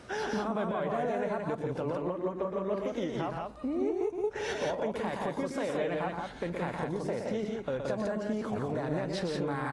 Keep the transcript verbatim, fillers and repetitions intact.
มาบ่อยๆได้เลยนะครับเดี๋ยวผมจะลดลดลดลดลดลดให้อีกครับขอเป็นแขกคนพิเศษเลยนะครับเป็นแขกคนพิเศษที่เจ้าหน้าที่ของโรงแรมเนี่ยเชิญมา